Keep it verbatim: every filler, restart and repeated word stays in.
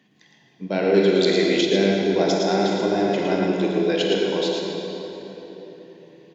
برای توضیح بیشتر خوب است عرض کنم که من روز گذشته خواستم